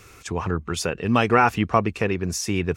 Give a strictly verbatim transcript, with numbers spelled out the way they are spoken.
to one hundred percent. In my graph, you probably can't even see the